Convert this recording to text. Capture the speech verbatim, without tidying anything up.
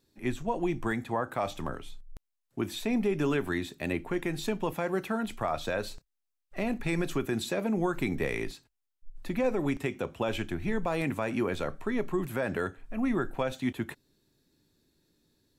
is what we bring to our customers. With same-day deliveries and a quick and simplified returns process, and payments within seven working days, together we take the pleasure to hereby invite you as our pre-approved vendor, and we request you to